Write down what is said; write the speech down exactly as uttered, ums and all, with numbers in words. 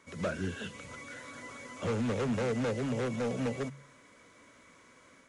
tebal. Om om om om om om om.